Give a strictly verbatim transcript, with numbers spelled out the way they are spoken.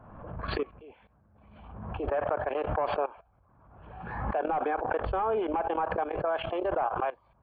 possível que, que der para que a gente possa terminar bem a competição, e matematicamente eu acho que ainda dá, mas